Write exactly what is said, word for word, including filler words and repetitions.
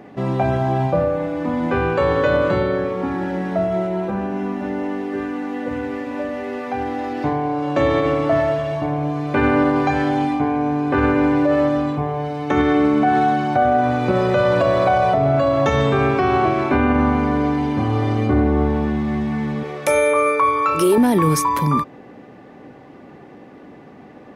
gamerlust punkt